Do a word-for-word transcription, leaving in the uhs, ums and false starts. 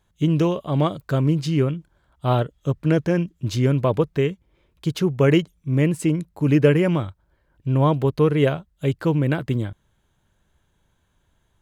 ᱤᱧ ᱫᱚ ᱟᱢᱟᱜ ᱠᱟᱹᱢᱤ ᱡᱤᱭᱚᱱ ᱟᱨ ᱟᱹᱯᱱᱟᱹᱛᱟᱱ ᱡᱤᱭᱚᱱ ᱵᱟᱵᱚᱫᱛᱮ ᱠᱤᱪᱷᱩ ᱵᱟᱹᱲᱤᱡ ᱢᱮᱱᱥᱤᱧ ᱠᱩᱞᱤ ᱫᱟᱲᱮᱭᱟᱢᱟ ᱱᱚᱶᱟ ᱵᱚᱛᱚᱨ ᱨᱮᱭᱟᱜ ᱟᱹᱭᱠᱟᱹᱣ ᱢᱮᱱᱟᱜ ᱛᱤᱧᱟᱹ ᱾